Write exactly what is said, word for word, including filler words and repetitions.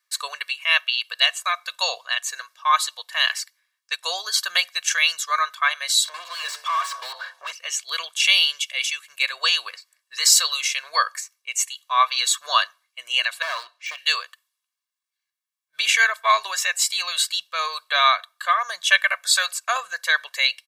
is going to be happy, but that's not the goal. That's an impossible task. The goal is to make the trains run on time as smoothly as possible with as little change as you can get away with. This solution works. It's the obvious one, and the N F L should do it. Be sure to follow us at Steelers Depot dot com and check out episodes of The Terrible Take